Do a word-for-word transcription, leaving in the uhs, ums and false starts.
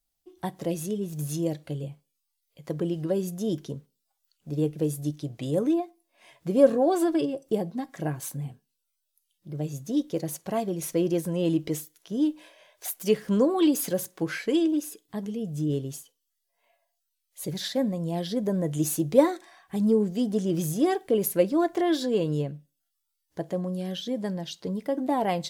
отразились в зеркале. Это были гвоздики. Две гвоздики белые, две розовые и одна красная. Гвоздики расправили свои резные лепестки, встряхнулись, распушились, огляделись. Совершенно неожиданно для себя они увидели в зеркале свое отражение. Потому неожиданно, что никогда раньше